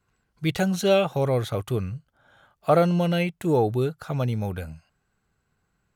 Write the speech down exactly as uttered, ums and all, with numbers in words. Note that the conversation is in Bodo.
बिथांजोआ हरर सावथुन अरनमनई टु आवबो खामानि मावदों।